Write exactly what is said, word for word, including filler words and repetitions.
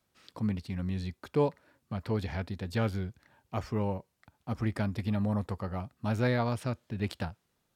コミュニティのミュージックと、まあ、当時流行っていたジャズ、アフロアフリカン的なものとかが混ざり合わさってできた